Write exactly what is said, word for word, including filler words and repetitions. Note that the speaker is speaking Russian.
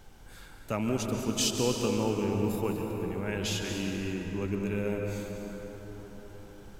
тому, что хоть что-то новое выходит, понимаешь? И благодаря